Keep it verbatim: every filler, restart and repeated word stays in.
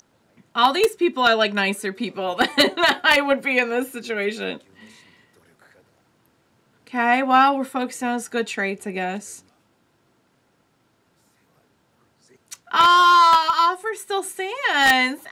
All these people are like nicer people than I would be in this situation. Okay, well, we're focusing on his good traits, I guess. Oh, Offer still stands.